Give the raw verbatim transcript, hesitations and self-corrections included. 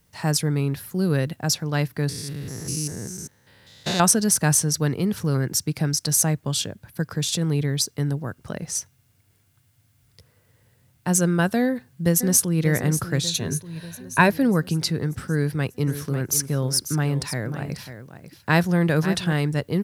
has remained fluid as her life goes. She also discusses when influence becomes discipleship for Christian leaders in the workplace. As a mother, business leader, business and Christian, leader, I've been working to improve my influence skills my entire life. I've learned over time that influence